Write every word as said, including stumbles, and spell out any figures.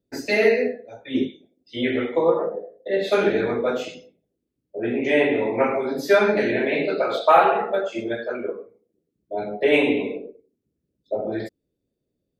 sede, la P tiro il corpo e sollevo il bacino, raggiungendo una posizione di allineamento tra spalle, bacino e tallone. Mantengo la posizione